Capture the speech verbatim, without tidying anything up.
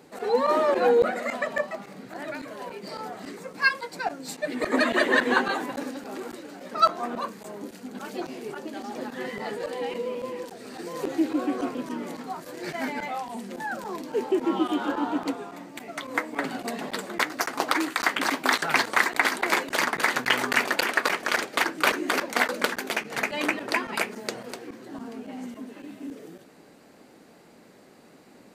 It's a pound a touch.